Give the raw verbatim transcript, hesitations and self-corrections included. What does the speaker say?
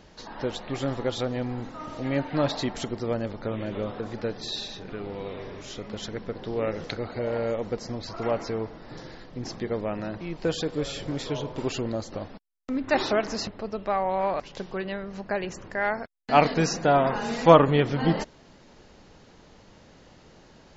Też dużym wrażeniem umiejętności i przygotowania wokalnego. Widać było, że też repertuar trochę obecną sytuacją inspirowany i też jakoś myślę, że poruszył nas to. Mi też bardzo się podobało, szczególnie wokalistka. Artysta w formie wybitnej.